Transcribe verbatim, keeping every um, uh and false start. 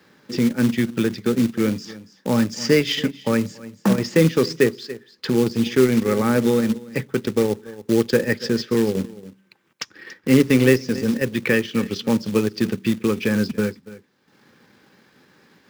undue political influence are essential, are essential steps towards ensuring reliable and equitable water access for all. Anything less is an abdication of responsibility to the people of Johannesburg.